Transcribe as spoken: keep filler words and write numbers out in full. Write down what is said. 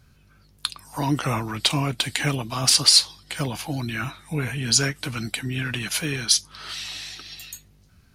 Ronco retired to Calabasas, California, where he is active in community affairs.